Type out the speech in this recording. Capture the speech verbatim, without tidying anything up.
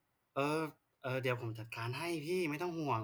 เออ เออ เดี๋ยวผมจัดการให้พี่ไม่ต้องห่วง